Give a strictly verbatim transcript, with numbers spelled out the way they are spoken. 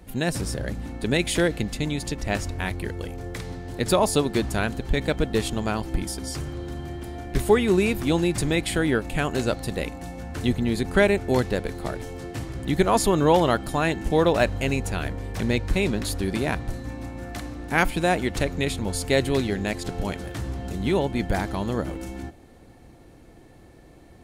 if necessary, to make sure it continues to test accurately. It's also a good time to pick up additional mouthpieces. Before you leave, you'll need to make sure your account is up to date. You can use a credit or debit card. You can also enroll in our client portal at any time and make payments through the app. After that, your technician will schedule your next appointment, and you'll be back on the road.